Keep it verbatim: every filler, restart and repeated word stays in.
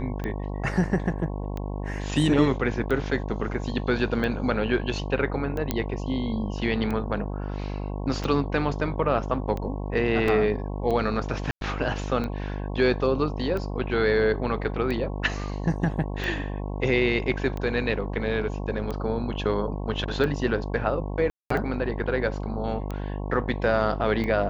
Sí, no, me Sí, parece perfecto, porque sí, pues yo también, bueno, yo, yo sí te recomendaría que si, si venimos, bueno, nosotros no tenemos temporadas tampoco, ajá. eh, o bueno, nuestras temporadas son llueve todos los días o llueve uno que otro día, eh, excepto en enero, que en enero sí tenemos como mucho, mucho sol y cielo despejado, pero te ¿Ah? recomendaría que traigas como ropita abrigada,